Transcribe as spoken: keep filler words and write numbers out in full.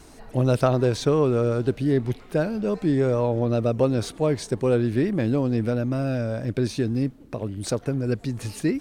On attendait ça là, depuis un bout de temps, là, puis euh, on avait bon espoir que c'était pas arrivé, mais là, on est vraiment euh, impressionné par une certaine rapidité.